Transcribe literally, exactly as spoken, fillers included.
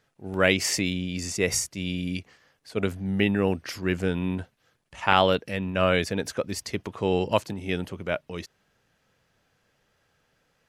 racy, zesty, sort of mineral-driven palate and nose. And it's got this typical, often you hear them talk about oyster.